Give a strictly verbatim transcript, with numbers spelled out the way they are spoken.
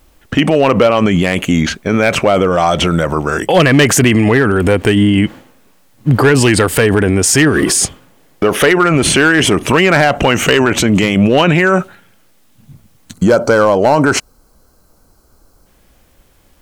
People want to bet on the Yankees, and that's why their odds are never very good. Oh, and it makes it even weirder that the Grizzlies are favored in this series. They're favored in the series. They're three and a half point favorites in game one here, yet they're a longer